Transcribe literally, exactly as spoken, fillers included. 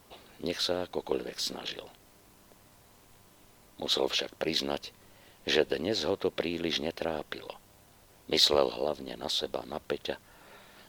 nech sa akokoľvek snažil. Musel však priznať, že dnes ho to príliš netrápilo. Myslel hlavne na seba, na Peťa,